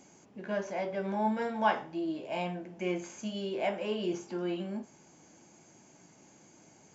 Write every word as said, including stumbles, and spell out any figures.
because at the moment what the M the C M A is doing